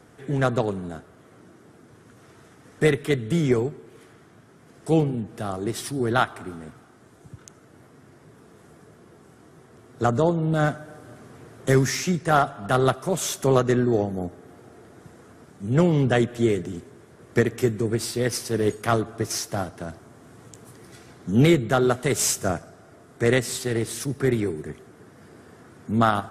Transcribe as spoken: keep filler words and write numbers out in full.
una donna, perché Dio conta le sue lacrime. La donna è uscita dalla costola dell'uomo, non dai piedi, perché dovesse essere calpestata, né dalla testa per essere superiore, ma